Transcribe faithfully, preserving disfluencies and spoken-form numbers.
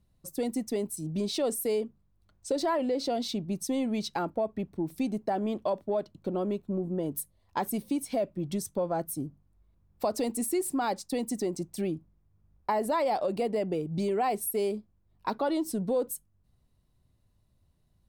twenty twenty bin show say social relationship between rich and poor people fit determine upward economic movement as e fit help reduce poverty. For twenty-six March twenty twenty-three, Isaiah Ogedebe bin write say according to both